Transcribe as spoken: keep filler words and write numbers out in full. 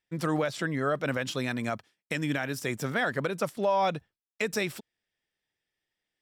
through Western Europe and eventually ending up in the United States of America. But it's a flawed, it's a